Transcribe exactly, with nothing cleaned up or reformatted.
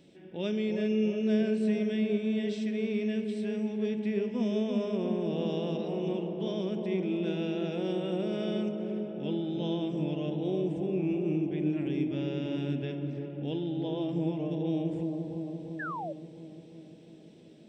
ومن الناس من يشري نفسه ابتغاء مرضات الله والله رؤوف بالعباد والله رؤوف